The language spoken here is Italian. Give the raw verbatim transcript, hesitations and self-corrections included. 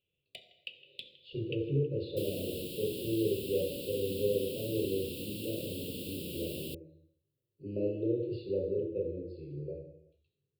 Sul profilo personale conclude di essere involontario e Mozilla e non spirituale. Meglio che si lavori per Mozilla.